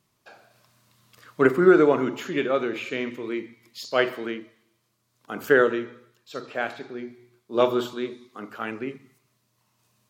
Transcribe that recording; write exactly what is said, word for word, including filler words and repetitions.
What if we were the one who treated others shamefully, spitefully, unfairly, sarcastically, lovelessly, unkindly?